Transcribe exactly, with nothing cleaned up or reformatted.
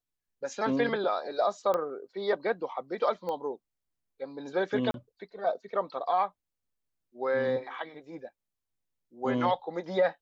بس انا الفيلم مم. اللي, اللي اثر فيا بجد وحبيته الف مبروك. كان بالنسبه لي فكره مم. فكره فكره مطرقعه مم. وحاجه جديده ونوع مم. كوميديا